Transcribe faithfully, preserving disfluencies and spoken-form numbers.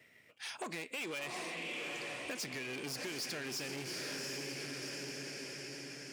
Okay, anyway, that's a good, as good a start as any.